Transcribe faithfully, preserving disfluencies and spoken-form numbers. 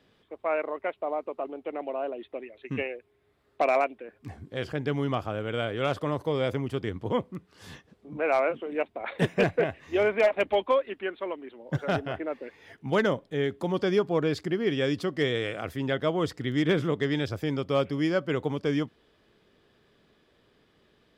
jefa de Roca estaba totalmente enamorada de la historia, así que para adelante. Es gente muy maja, de verdad. Yo las conozco desde hace mucho tiempo. Mira, a ver, ya está. Yo desde hace poco y pienso lo mismo, o sea, imagínate. Bueno, eh, ¿cómo te dio por escribir? Ya he dicho que, al fin y al cabo, escribir es lo que vienes haciendo toda tu vida, pero ¿cómo te dio